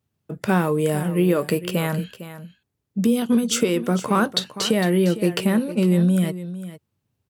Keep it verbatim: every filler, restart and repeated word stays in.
par wiye aryo keken byek me cwer pa kot tye aryo keken i wi meja